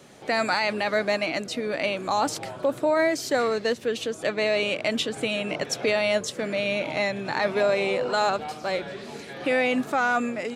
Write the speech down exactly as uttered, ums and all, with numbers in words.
I have never been into a mosque before, so this was just a very interesting experience for me, and I really loved like hearing from